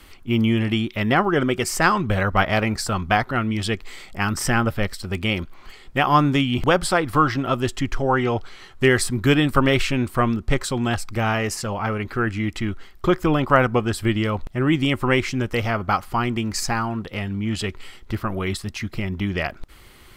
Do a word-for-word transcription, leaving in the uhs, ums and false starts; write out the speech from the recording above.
in Unity. And now we're going to make it sound better by adding some background music and sound effects to the game. Now on the website version of this tutorial, there's some good information from the Pixel Nest guys, so I would encourage you to click the link right above this video and read the information that they have about finding sound and music, different ways that you can do that.